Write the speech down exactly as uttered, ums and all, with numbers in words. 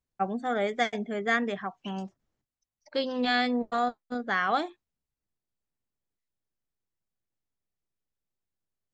Xong sau đấy dành thời gian để học kinh ờ, nho giáo ấy.